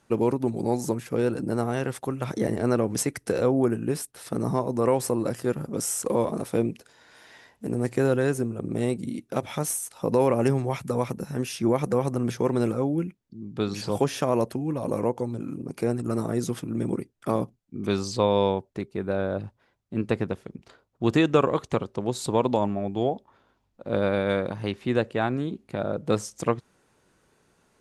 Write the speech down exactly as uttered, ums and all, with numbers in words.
برضه منظم شوية، لأن أنا عارف كل ح... يعني أنا لو مسكت أول الليست فأنا هقدر أوصل لآخرها. بس اه أنا فهمت إن أنا كده لازم لما أجي أبحث هدور عليهم واحدة واحدة، همشي واحدة واحدة المشوار من الأول. مش بالظبط. هخش على طول على رقم المكان اللي أنا عايزه في الميموري. اه. بالظبط كده. انت كده فهمت. وتقدر اكتر تبص برضه على الموضوع، آه هيفيدك يعني كداتا